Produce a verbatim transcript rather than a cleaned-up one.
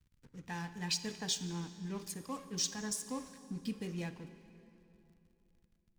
eta lastertasuna lortzeko euskarazko Wikipediako